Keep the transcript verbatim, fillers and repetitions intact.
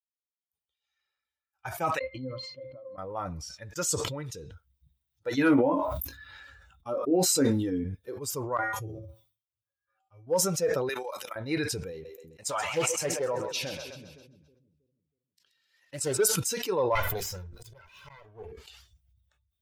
I felt the air escape out of my lungs and disappointed. But you know what? I also knew it was the right call. I wasn't at the level that I needed to be, and so I had to take that on the chin. And so this particular life lesson is about hard work.